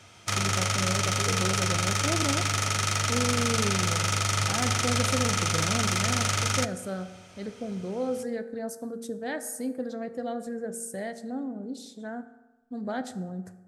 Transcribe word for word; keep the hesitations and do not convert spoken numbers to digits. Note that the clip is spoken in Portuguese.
Ele vai comer, vai fazer dois agora cedo, né? E a diferença é muito grande, né? Você pensa, ele com doze e a criança quando tiver cinco, ele já vai ter lá os dezessete. Não, ixi, já não bate muito.